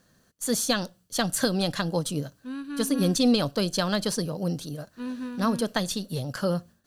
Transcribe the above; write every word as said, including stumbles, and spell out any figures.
是向向侧面看过去的，嗯、就是眼睛没有对焦，那就是有问题了。嗯、然后我就带去眼科，